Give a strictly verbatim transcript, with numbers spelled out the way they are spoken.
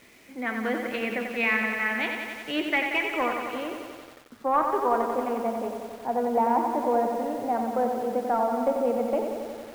Numbers ഏതൊക്കെയാണെന്നാണ്. ഈ second കോ ഈ fourth കോളത്തിൽ ഏതൊക്കെ, അഥവാ ലാസ്റ്റ് കോളത്തിൽ നമ്പേഴ്സ് ഇത് കൗണ്ട് ചെയ്തിട്ട്